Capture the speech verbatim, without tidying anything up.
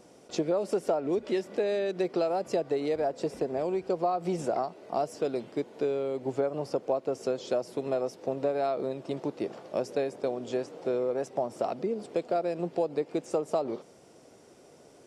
Ce vreau să salut este declarația de ieri a C S M-ului că va aviza astfel încât uh, guvernul să poată să-și asume răspunderea în timp util. Asta este un gest uh, responsabil pe care nu pot decât să-l salut.